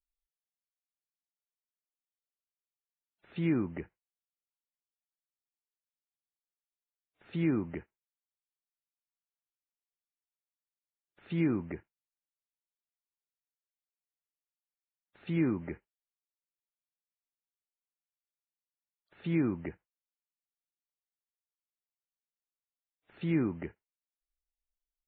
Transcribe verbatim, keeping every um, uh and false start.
Fugue. Fugue. Fugue. Fugue. Fugue. Fugue.